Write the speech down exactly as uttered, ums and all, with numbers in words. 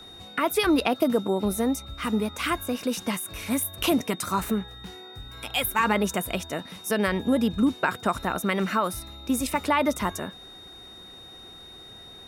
Als wir um die Ecke gebogen sind, haben wir tatsächlich das Christkind getroffen. Es war aber nicht das echte, sondern nur die Blutbach-Tochter aus meinem Haus, die sich verkleidet hatte.